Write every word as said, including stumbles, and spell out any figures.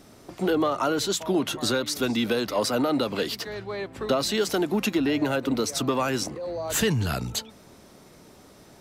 Immer, alles ist gut, selbst wenn die Welt auseinanderbricht. Das hier ist eine gute Gelegenheit, um das zu beweisen. Finnland.